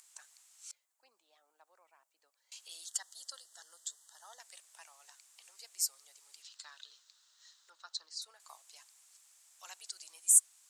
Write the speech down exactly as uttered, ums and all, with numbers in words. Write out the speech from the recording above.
diretta. Quindi è un lavoro rapido e i capitoli vanno giù parola per parola e non vi è bisogno di modificarli. Non faccio nessuna copia. Ho l'abitudine di